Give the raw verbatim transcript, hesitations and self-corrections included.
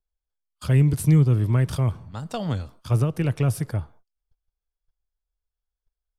חיים בצניעות, אביב, מה איתך? מה אתה אומר? חזרתי לקלאסיקה.